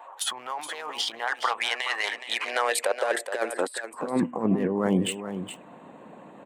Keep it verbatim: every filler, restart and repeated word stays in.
Su nombre original proviene del himno estatal Kansas, Home on the Range.